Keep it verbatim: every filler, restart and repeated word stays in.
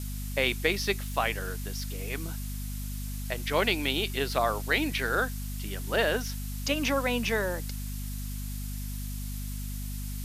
a basic fighter this game. And joining me is our ranger, D M Liz. Danger Ranger!